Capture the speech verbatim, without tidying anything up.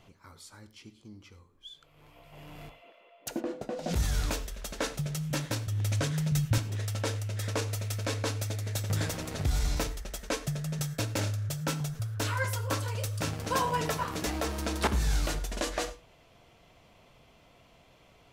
outside Chicken Joe's.